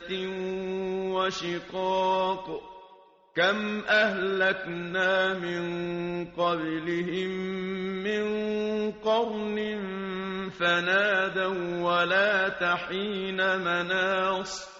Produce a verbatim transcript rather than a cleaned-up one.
وشقاق كم أهلكنا من قبلهم من قرن فنادوا ولا تحين مناص